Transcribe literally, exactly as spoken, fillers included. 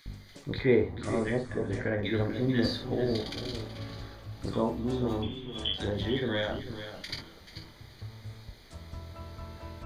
Okay, now we have to try to get them in this hole without losing them.